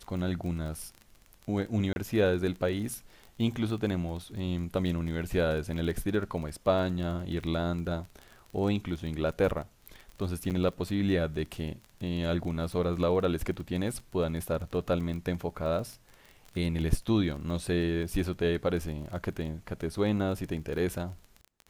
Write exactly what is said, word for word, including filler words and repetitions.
con algunas universidades del país. Incluso tenemos eh, también universidades en el exterior como España, Irlanda o incluso Inglaterra. Entonces tienes la posibilidad de que eh, algunas horas laborales que tú tienes puedan estar totalmente enfocadas en el estudio. No sé si eso te parece, a qué te, qué te suena, si te interesa.